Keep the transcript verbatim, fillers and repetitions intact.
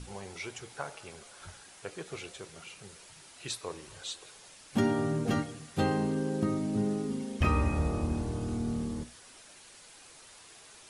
w moim życiu takim, jakie to życie w naszej historii jest.